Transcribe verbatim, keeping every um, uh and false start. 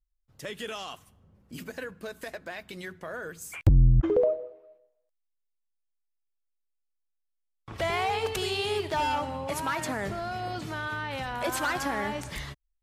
Take it off! You better put that back in your purse. Baby, go. It's my turn. It's my turn.